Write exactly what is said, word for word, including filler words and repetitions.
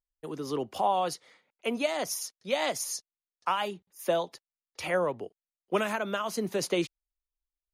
with his little paws. And yes, yes, I felt terrible. When I had a mouse infestation